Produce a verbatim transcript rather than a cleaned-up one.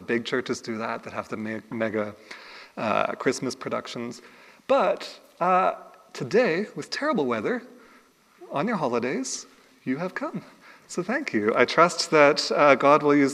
Big churches do that, that have the me- mega uh, Christmas productions. But uh, today, with terrible weather, on your holidays, you have come. So thank you. I trust that uh, God will use